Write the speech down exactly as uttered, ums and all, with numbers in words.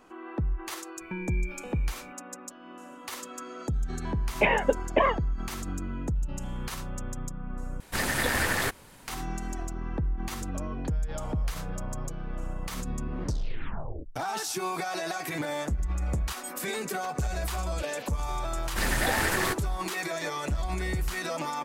Asciuga le lacrime, fin troppe le favole qua. Tutto un io non mi fido ma